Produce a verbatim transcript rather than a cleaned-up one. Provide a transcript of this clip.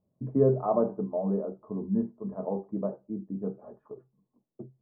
Umgekehrt arbeitete Morley als Kolumnist und Herausgeber etlicher Zeitschriften.